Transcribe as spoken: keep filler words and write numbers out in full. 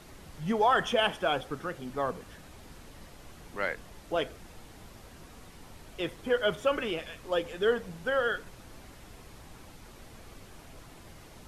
you are chastised for drinking garbage. Right. Like, if if somebody like there there